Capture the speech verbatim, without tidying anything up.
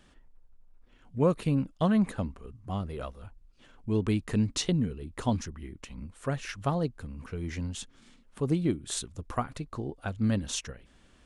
Working unencumbered by the other will be continually contributing fresh valid conclusions for the use of the practical administrator.